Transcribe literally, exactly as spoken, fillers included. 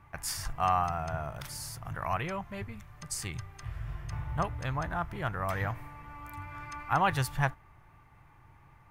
That's, uh, it's under audio, maybe? Let's see. Nope, it might not be under audio. I might just have